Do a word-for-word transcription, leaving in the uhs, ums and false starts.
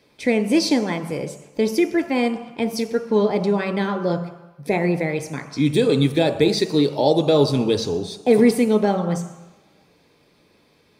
Transition lenses. They're super thin and super cool, and do I not look very, very smart? You do, and you've got basically all the bells and whistles. Every single bell and whistle.